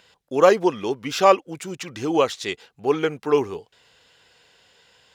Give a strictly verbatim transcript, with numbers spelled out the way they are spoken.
ওরাই বলল বিশাল উঁচু উঁচু ঢেউ আসছে, বললেন প্রৌঢ়।